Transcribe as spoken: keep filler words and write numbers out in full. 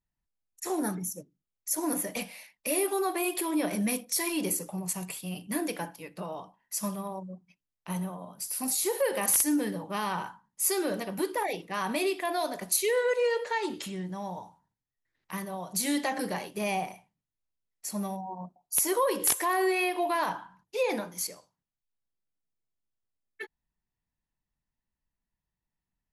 そうなんですよ。そうなんですよ。え、英語の勉強には、え、めっちゃいいです、この作品。なんでかっていうと、その、あの、その主婦が住むのが、住む、なんか舞台がアメリカのなんか中流階級の、あの、住宅街で、その、すごい使う英語が綺麗なんですよ。